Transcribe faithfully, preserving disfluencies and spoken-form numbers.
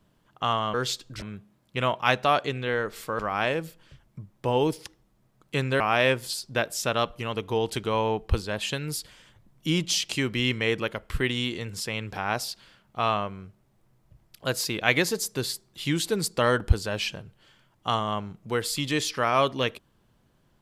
Um, first, you know, I thought in their first drive, both in their drives that set up, you know, the goal to go possessions, each Q B made like a pretty insane pass. Um, let's see. I guess it's this Houston's third possession, um, where C J Stroud like